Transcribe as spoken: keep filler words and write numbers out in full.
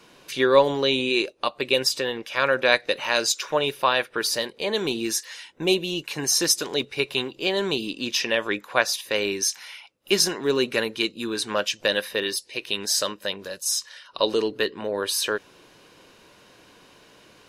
If you're only up against an encounter deck that has twenty-five percent enemies, maybe consistently picking enemy each and every quest phase isn't really going to get you as much benefit as picking something that's a little bit more certain.